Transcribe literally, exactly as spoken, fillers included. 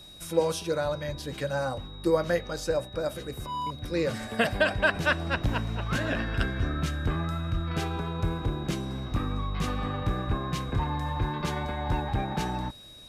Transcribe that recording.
Floss your alimentary canal. Do I make myself perfectly f***ing clear?